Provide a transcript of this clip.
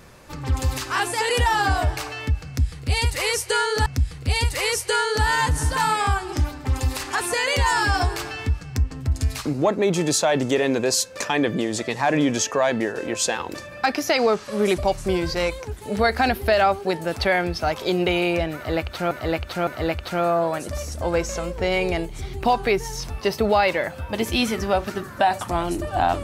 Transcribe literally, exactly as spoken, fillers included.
I set it up. It is the it is the last song. I set it up. What made you decide to get into this kind of music, and how did you describe your your sound? I could say we're really pop music. We're kind of fed up with the terms like indie and electro, electro, electro, and it's always something. And pop is just wider. But it's easy to work with the background. Uh,